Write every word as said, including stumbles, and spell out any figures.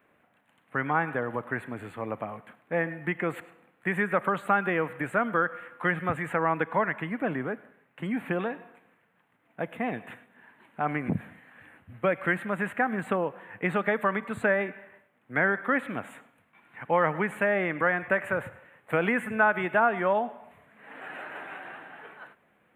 reminder what Christmas is all about. And because this is the first Sunday of December, Christmas is around the corner. Can you believe it? Can you feel it? I can't. I mean, but Christmas is coming, so it's okay for me to say, Merry Christmas. Or as we say in Bryan, Texas, Feliz Navidad, y'all.